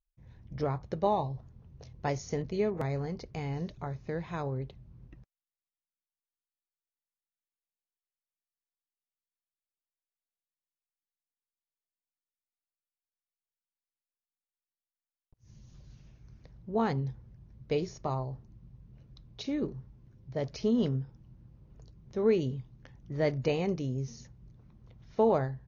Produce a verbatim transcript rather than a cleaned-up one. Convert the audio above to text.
Drop the Ball by Cynthia Rylant and Arthur Howard. one. Baseball. two. The Team. three. The Dandies. four.